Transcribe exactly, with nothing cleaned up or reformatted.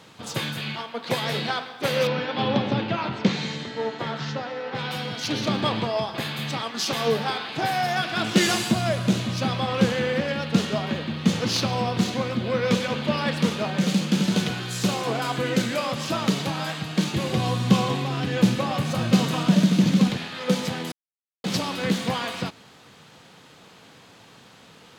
I'm quite happy with what I got. For my style, she's on my floor. I'm so happy, I can see them play. Somebody here tonight. Show up swim with your face tonight. So happy you're so fine. You want more money, but I don't mind. You take atomic price.